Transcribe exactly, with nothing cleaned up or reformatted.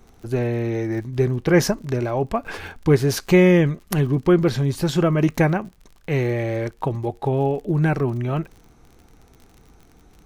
de, de, de Nutresa, de la O P A, pues es que el grupo de inversionistas suramericana eh, convocó una reunión